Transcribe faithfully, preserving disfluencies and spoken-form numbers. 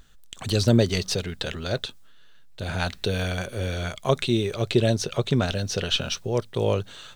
hogy ez nem egy egyszerű terület, tehát aki, aki, rendszer, aki már rendszeresen sportol,